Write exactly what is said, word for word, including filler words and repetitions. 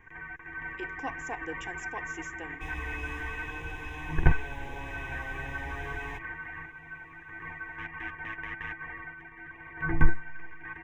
It clogs up the transport system.